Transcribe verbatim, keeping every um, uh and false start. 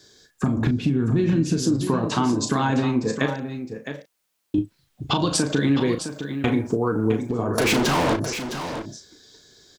from computer vision systems for autonomous driving to public sector innovative sector innovating forward with, with artificial intelligence.